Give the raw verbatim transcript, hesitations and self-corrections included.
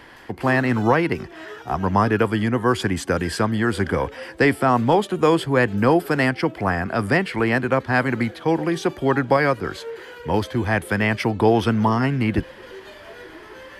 plan in writing. I'm reminded of a university study some years ago. They found most of those who had no financial plan eventually ended up having to be totally supported by others. Most who had financial goals in mind needed